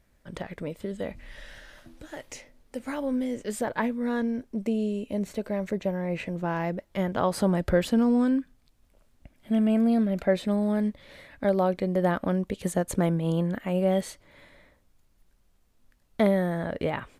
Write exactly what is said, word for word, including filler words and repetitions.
contact me through there. But the problem is, is that I run the Instagram for Generation Vibe and also my personal one. And I mainly on my personal one, or logged into that one because that's my main, I guess. Uh, yeah,